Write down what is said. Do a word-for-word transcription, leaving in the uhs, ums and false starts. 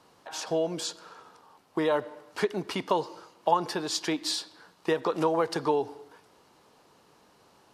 homes. We are putting people onto the streets. They've got nowhere to go.